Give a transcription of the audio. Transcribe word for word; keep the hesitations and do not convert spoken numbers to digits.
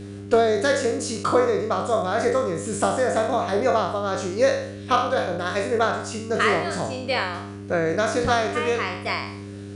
对，在前期亏的已经把它赚完，而且重点是沙塞的三炮还没有办法放下去，因为他部队很难，还是没办法去清那只王虫。还没有清掉。对，那现在这边。还在。